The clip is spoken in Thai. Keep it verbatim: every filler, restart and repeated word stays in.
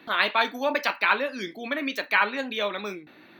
หายไปกูก็ไปจัดการเรื่องอื่นกูไม่ได้มีจัดการเรื่องเดียวนะมึง